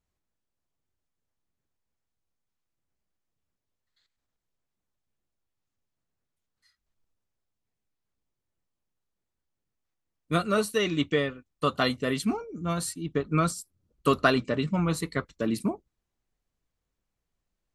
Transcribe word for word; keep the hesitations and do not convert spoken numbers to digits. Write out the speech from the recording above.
¿No, no es del hipertotalitarismo? ¿No es hiper, no es totalitarismo en vez de capitalismo?